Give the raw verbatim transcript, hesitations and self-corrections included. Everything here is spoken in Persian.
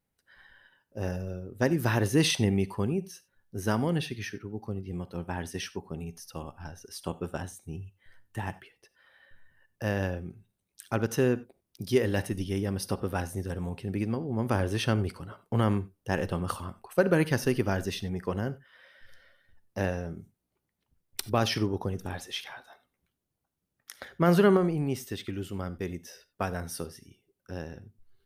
ولی ورزش نمی کنید، زمانشه که شروع بکنید یه مقدار ورزش بکنید تا از استاپ وزنی در بیاد. البته یه علت دیگه هم استاپ وزنی داره. ممکنه بگید من من ورزش هم میکنم، اونم در ادامه خواهم گفت. ولی برای کسایی که ورزش نمیکنن باید شروع بکنید ورزش کردن. منظورم هم این نیستش که لزوما برید بدنسازی.